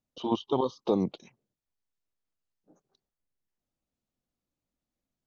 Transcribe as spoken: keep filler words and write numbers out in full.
asusta bastante.